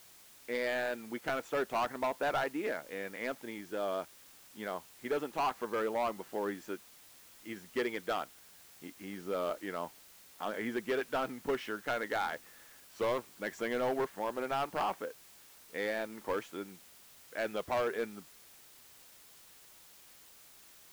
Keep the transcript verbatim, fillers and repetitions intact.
And we kind of started talking about that idea. And Anthony's, uh, you know, he doesn't talk for very long before he's a, he's getting it done. He, he's, uh, you know, he's a get-it-done pusher kind of guy. So next thing you know, we're forming a nonprofit. And, of course, and, and the part in the